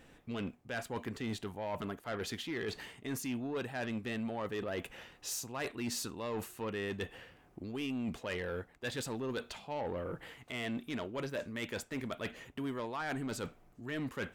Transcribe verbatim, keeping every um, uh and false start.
when basketball continues to evolve in like five or six years, N C Wood having been more of a like slightly slow-footed wing player that's just a little bit taller, and you know, what does that make us think about? Like, do we rely on him as a rim pro-